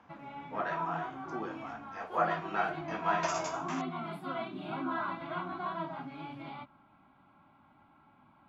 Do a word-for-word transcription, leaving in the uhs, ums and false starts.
What am I? Who am I? And what am not? Am I not?